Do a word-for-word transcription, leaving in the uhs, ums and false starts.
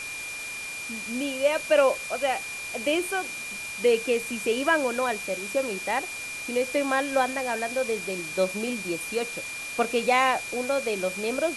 Ni idea, pero, o sea, de eso, de que si se iban o no al servicio militar, si no estoy mal, lo andan hablando desde el dos mil dieciocho, porque ya uno de los miembros